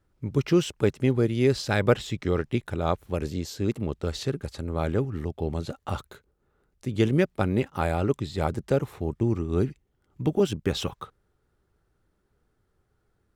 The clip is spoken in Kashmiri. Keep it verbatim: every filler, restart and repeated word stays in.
بہٕ چھس پٔتمہ ؤریہ سائبر سیکیورٹی خلاف ورزی سۭتۍ متٲثر گژھن والٮ۪و لوٗکو منٛزٕ اکھ تہٕ ییٚلہ مےٚ پننہ عیالٕکۍ زیادٕ تر فوٹو رٲوۍ بہٕ گوس بے سۄکھ۔